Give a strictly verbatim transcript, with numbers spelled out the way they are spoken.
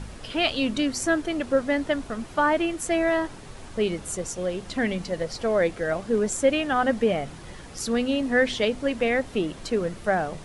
Can't you do something to prevent them from fighting, Sarah? Pleaded Cicely, turning to the Story Girl, who was sitting on a bin, swinging her shapely bare feet to and fro.